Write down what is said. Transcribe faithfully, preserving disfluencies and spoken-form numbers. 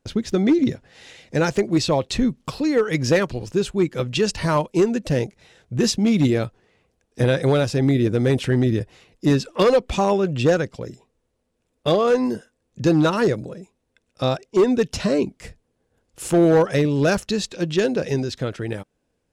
This week's the media. And I think we saw two clear examples this week of just how in the tank this media, and, I, and when I say media, the mainstream media, is unapologetically, undeniably uh, in the tank for a leftist agenda in this country now.